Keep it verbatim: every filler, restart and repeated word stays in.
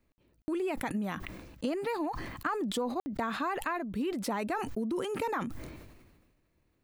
ᱠᱩᱞᱤ ᱟᱠᱟᱫ ᱢᱮᱭᱟ, ᱮᱱᱨᱮᱦᱚᱸ ᱟᱢ ᱡᱚᱦᱚᱲ ᱰᱟᱦᱟᱨ ᱟᱨ ᱵᱷᱤᱲ ᱡᱟᱭᱜᱟᱢ ᱩᱫᱩᱜ ᱟᱹᱧ ᱠᱟᱱᱟᱢ ᱾